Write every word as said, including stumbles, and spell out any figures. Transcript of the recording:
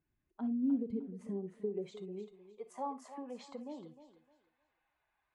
I knew that it would sound foolish to you. It sounds foolish to me.